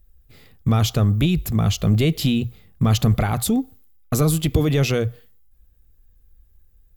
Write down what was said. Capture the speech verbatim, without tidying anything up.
Máš tam byt, máš tam deti, máš tam prácu a zrazu ti povedia, že